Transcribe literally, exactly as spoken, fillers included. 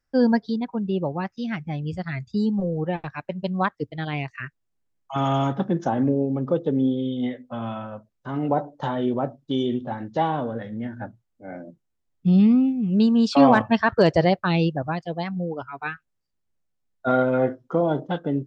คือเมื่อกี้เนะคุณดีบอกว่าที่หาดใหญ่มีสถานที่มูด้วยเหรอคะเป็นเป็นวัดหรือเป็นอะไรอะคะอ่าถ้าเป็นสายมูมันก็จะมีเอ่อทั้งวัดไทยวัดจีนศาลเจ้าอะไรเงี้ยครับเอออืมมีมีชื่ก็อวัดไหมคะเผื่อจะได้ไปแบบว่าจะแวะมูกับเขาบ้างเออก็ถ้าเป็น